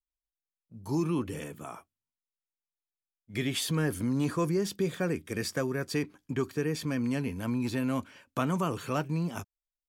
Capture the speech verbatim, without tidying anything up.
Gurudeva. Když jsme v Mnichově spěchali k restauraci, do které jsme měli namířeno, panoval chladný a